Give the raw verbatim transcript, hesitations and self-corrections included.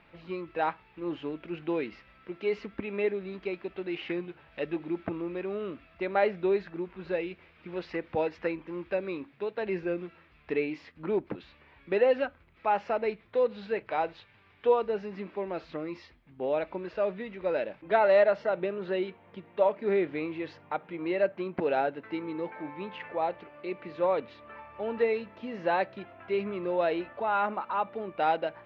de entrar nos outros dois, porque esse primeiro link aí que eu tô deixando é do grupo número um. Tem mais dois grupos aí que você pode estar entrando também, totalizando três grupos. Beleza? Passado aí todos os recados, todas as informações, bora começar o vídeo, galera. Galera, sabemos aí que Tokyo Revengers, a primeira temporada, terminou com vinte e quatro episódios, onde aí Kisaki terminou aí com a arma apontada